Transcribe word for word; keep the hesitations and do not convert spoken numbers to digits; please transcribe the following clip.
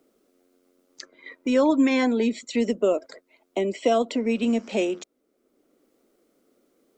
The old man leafed through the book and fell to reading a page